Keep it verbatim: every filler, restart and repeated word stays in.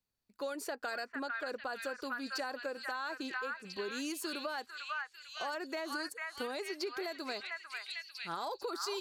कोण सकारात्मक करपाचो तूं विचार करता ही एक बरी सुरवात. अर्दें झूज थंयच जिखलें तुवें. हांव खोशी.